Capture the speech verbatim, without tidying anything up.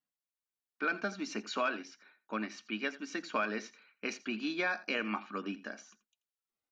Plantas bisexuales, con espigas bisexuales; espiguilla hermafroditas.